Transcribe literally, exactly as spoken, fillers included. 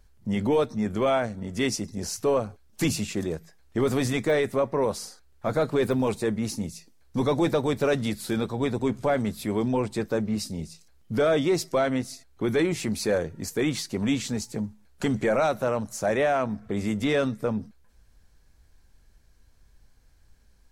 Ни год, ни два, ни десять, ни сто, тысячи лет. И вот возникает вопрос, а как вы это можете объяснить? Ну, какой такой традицией, ну, какой такой памятью вы можете это объяснить? Да, есть память к выдающимся историческим личностям, к императорам, царям, президентам,